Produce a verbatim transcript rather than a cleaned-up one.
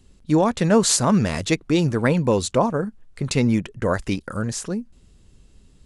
"You ought to know some magic, being the Rainbow's daughter," continued Dorothy earnestly.